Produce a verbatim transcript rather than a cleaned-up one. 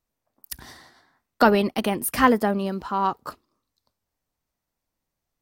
going against Caledonian Park.